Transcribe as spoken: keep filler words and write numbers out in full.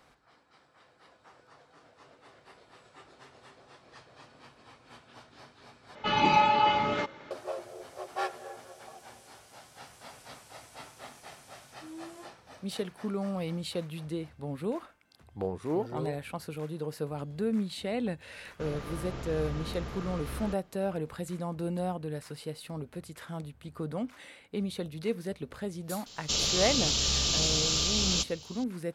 Michel Coulon et Michel Dudet, bonjour. Bonjour. On a la chance aujourd'hui de recevoir deux Michel. Euh, vous êtes euh, Michel Coulon, le fondateur et le président d'honneur de l'association Le Petit Train du Picodon. Et Michel Dudet, vous êtes le président actuel. Euh, vous, Michel Coulon, vous êtes